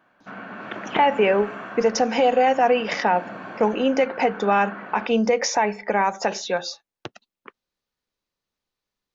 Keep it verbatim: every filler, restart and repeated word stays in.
Heddiw, bydd y tymheredd ar ei uchaf rhwng un deg pedwar ac un deg saith gradd Celsius.